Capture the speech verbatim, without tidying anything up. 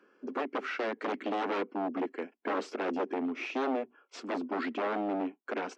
выпившая крикливая публика, пестро одетые мужчины с возбужденными красными